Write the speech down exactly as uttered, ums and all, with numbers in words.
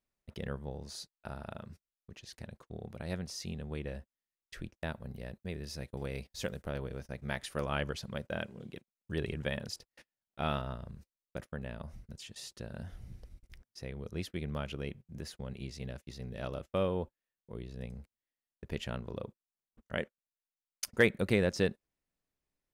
like intervals, um, which is kind of cool. But I haven't seen a way to tweak that one yet. Maybe there's like a way, certainly probably a way with like Max for Live or something like that. We'll get really advanced. Um, but for now, let's just uh, say, well, at least we can modulate this one easy enough using the L F O or using the pitch envelope. All right, great. Okay, that's it.